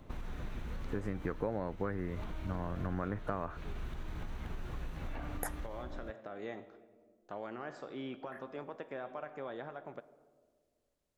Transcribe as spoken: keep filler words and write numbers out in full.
se sintió cómodo pues y no, no molestaba. Cónchale, está bien. Está bueno eso. ¿Y cuánto tiempo te queda para que vayas a la competencia?